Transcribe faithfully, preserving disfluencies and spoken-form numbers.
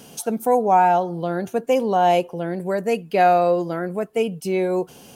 them for a while, learned what they like, learned where they go, learned what they do,